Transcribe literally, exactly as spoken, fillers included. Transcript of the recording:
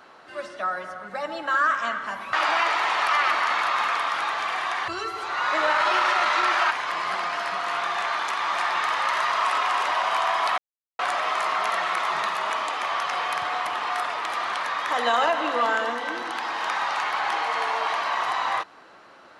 Stars Remy Ma and Patricia Who's Hello everyone.